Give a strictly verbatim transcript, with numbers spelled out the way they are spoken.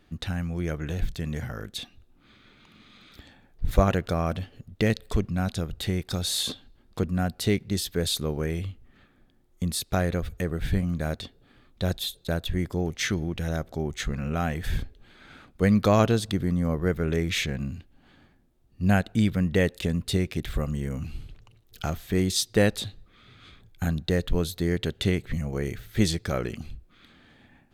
time we have left in the hurt. Father God, death could not have taken us, could not take this vessel away, in spite of everything that that that we go through, that I go through in life. When God has given you a revelation, not even death can take it from you. I faced death, and death was there to take me away physically.